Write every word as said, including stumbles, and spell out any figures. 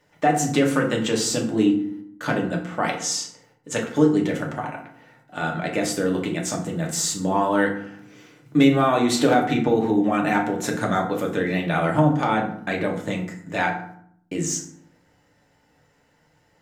That's different than just simply cutting the price. It's a completely different product. Um, I guess they're looking at something that's smaller. Meanwhile, you still have people who want Apple to come out with a thirty-nine dollars HomePod. I don't think that is